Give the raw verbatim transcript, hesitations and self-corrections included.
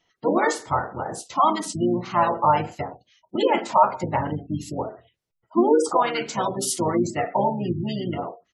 The worst part was Thomas knew how I felt. We had talked about it before. Who's going to tell the stories that only we know?